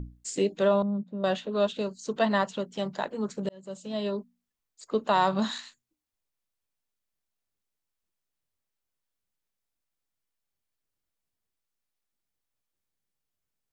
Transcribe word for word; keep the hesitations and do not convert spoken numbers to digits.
Se pronto, eu acho que eu gosto que o Supernatural tinha um bocado de música delas assim, aí eu escutava.